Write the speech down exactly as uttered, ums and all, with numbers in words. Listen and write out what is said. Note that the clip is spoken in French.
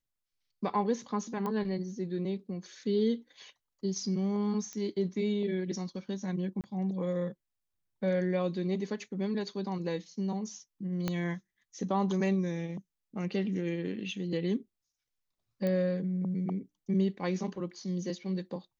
Bah, en vrai, c'est principalement de l'analyse des données qu'on fait et sinon, c'est aider, heu, les entreprises à mieux comprendre, heu heu, leurs données. Des fois, tu peux même les trouver dans de la finance, mais heu, c'est pas un domaine, heu, dans lequel, heu, je vais y aller. Hem, mais par exemple, pour l'optimisation des ports